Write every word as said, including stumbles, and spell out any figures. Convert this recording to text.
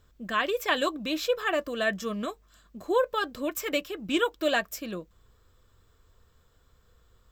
গাড়ি চালক বেশি ভাড়া তোলার জন্য ঘুরপথ ধরছে দেখে বিরক্ত লাগছিল।